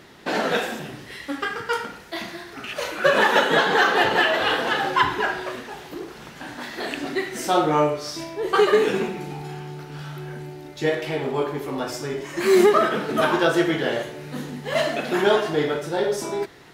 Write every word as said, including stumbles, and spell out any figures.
Sun rose. Jet came and woke me from my sleep, like he does every day. He milked me, but today was something